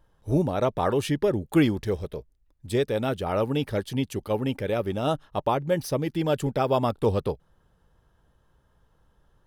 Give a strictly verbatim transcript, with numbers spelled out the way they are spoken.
હું મારા પાડોશી પર ઉકળી ઉઠ્યો હતો, જે તેના જાળવણી ખર્ચની ચૂકવણી કર્યા વિના અપાર્ટમેન્ટ સમિતિમાં ચૂંટાવા માંગતો હતો.